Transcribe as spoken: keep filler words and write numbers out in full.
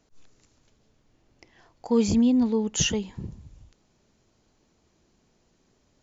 кузьмин лучший